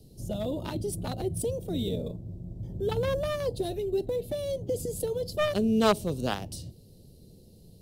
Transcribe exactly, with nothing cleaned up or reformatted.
So I just thought I'd sing for you. La la la, driving with my friend, this is so much fun. Enough of that.